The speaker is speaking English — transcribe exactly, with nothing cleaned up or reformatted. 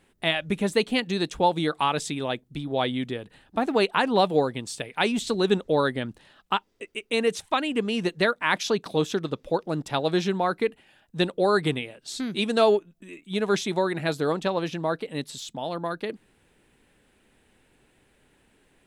uh, because they can't do the twelve-year odyssey like B Y U did. By the way, I love Oregon State. I used to live in Oregon, uh, and it's funny to me that they're actually closer to the Portland television market than Oregon is, hmm. even though University of Oregon has their own television market and it's a smaller market.